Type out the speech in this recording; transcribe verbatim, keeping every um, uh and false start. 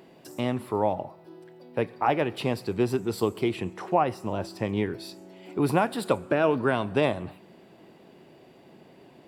and for all. In fact, I got a chance to visit this location twice in the last ten years. It was not just a battleground then.